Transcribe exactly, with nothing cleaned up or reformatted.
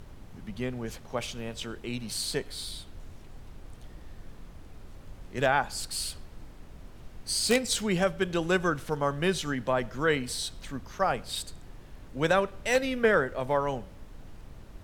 We begin with question and answer eighty-six. It asks, since we have been delivered from our misery by grace through Christ, without any merit of our own,